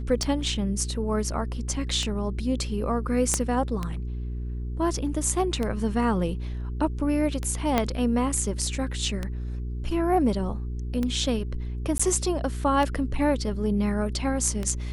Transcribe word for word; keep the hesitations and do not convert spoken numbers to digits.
pretensions towards architectural beauty or grace of outline, but in the center of the valley upreared its head a massive structure, pyramidal in shape, consisting of five comparatively narrow terraces